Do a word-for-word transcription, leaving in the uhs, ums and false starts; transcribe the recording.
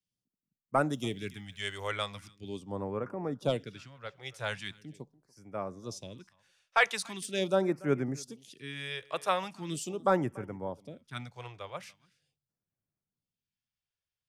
Ben de girebilirdim videoya bir Hollanda futbolu uzmanı olarak ama iki arkadaşımı bırakmayı tercih ettim. Çok sizin de ağzınıza sağlık. Herkes konusunu evden getiriyor demiştik. Ee, Atahan'ın konusunu ben getirdim bu hafta. Kendi konum da var.